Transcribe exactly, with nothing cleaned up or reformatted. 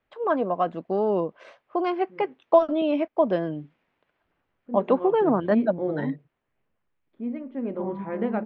엄청 많이 봐 가지고 음. 흥행했겠거니 했거든. 근데 어 또 그거 그 흥행은 안 기 됐나 보네. 어 기생충이 너무 잘 돼 가 어.